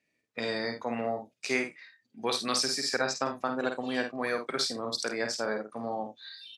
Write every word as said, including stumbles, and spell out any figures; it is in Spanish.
Eh, como que vos no sé si serás tan fan de la comida como yo, pero sí me gustaría saber cómo